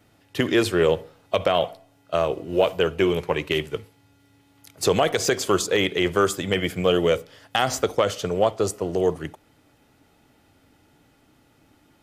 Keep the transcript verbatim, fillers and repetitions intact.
to Israel about uh, what they're doing with what he gave them. So Micah six, verse eight, a verse that you may be familiar with, asks the question, what does the Lord require?